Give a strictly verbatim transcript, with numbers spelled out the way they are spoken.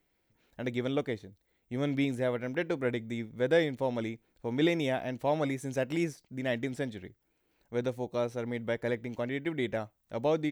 and a given location. Human beings have attempted to predict the weather informally for millennia and formally since at least the nineteenth century. Weather forecasts are made by collecting quantitative data about the